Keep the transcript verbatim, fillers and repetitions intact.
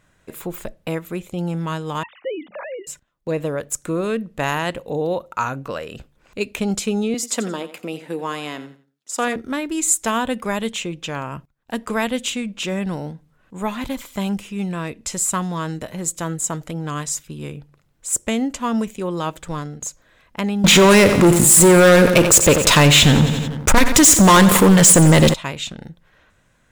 Grateful for everything in my life these days, whether it's good, bad, or ugly. It continues to make me who I am. So maybe start a gratitude jar, a gratitude journal. Write a thank you note to someone that has done something nice for you. Spend time with your loved ones and enjoy it with zero expectation. Practice mindfulness and meditation.